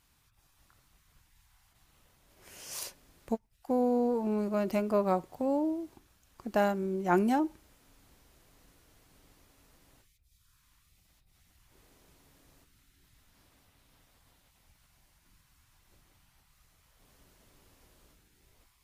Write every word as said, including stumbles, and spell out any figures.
볶고 음, 이건 된 것 같고 그다음 양념